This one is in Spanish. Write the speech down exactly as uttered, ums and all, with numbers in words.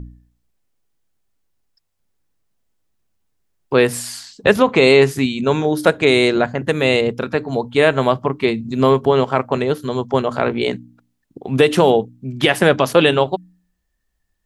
Pues es lo que es y no me gusta que la gente me trate como quiera, nomás porque no me puedo enojar con ellos, no me puedo enojar bien. De hecho, ya se me pasó el enojo.